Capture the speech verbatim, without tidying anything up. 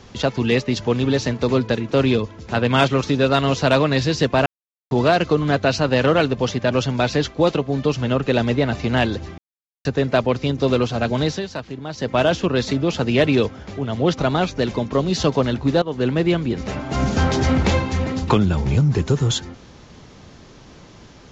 azules disponibles en todo el territorio. Además, los ciudadanos aragoneses se paran a jugar con una tasa de error al depositar los envases cuatro puntos menor que la media nacional. El setenta por ciento de los aragoneses afirma separar sus residuos a diario, una muestra más del compromiso con el cuidado del medio ambiente. Con la unión de todos,